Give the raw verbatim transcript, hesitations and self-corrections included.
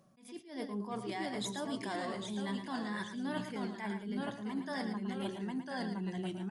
El municipio de Concordia está ubicado en la zona noroccidental del departamento del Magdalena.